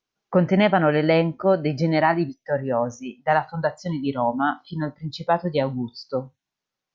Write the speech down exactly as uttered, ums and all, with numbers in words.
Contenevano l'elenco dei generali vittoriosi dalla fondazione di Roma fino al principato di Augusto.